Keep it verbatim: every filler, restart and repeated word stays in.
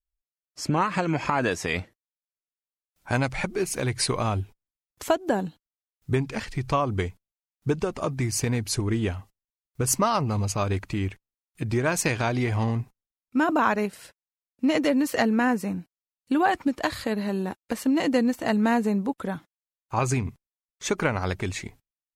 اسمع هالمحادثة. أنا بحب أسألك سؤال. تفضل. بنت أختي طالبة بدها تقضي سنة بسوريا، بس ما عندنا مصاري كتير. الدراسة غالية هون؟ ما بعرف، نقدر نسأل مازن. الوقت متأخر هلأ، بس منقدر نسأل مازن بكرة. عظيم، شكراً على كل شيء.